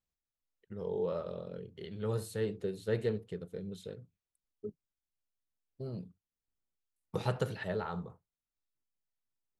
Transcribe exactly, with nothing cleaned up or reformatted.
اللي هو اللي هو ازاي انت ازاي جامد كده، فاهم ازاي؟ مم. وحتى في الحياة العامة.